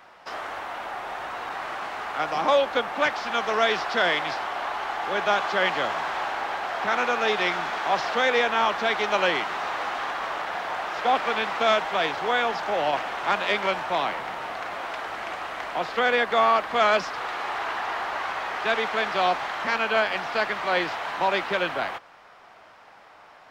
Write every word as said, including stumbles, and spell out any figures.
And the whole complexion of the race changed with that changeover. Canada leading, Australia now taking the lead. Scotland in third place, Wales four, and England five. Australia go out first. Debbie Flintoff, Canada in second place, Molly Killenbeck.